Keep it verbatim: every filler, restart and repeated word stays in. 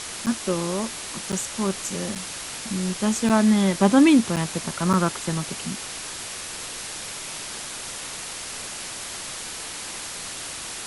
あと、あとスポーツ。うん、私はね、バドミントンやってたかな、学生の時に。